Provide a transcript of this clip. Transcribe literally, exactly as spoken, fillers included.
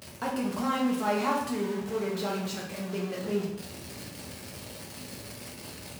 I can climb if I have to, reported Johnny Chuck indignantly.